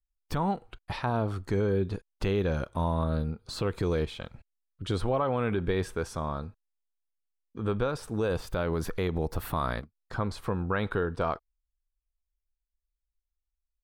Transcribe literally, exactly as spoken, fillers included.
don't have good data on circulation, which is what I wanted to base this on. The best list I was able to find comes from ranker dot com.